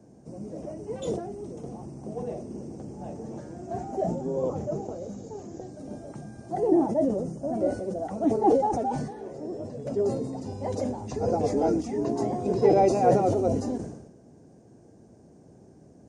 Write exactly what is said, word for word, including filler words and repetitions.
大丈夫？なんでやけたら。やってんの？頭とか。生きてる間に頭とか。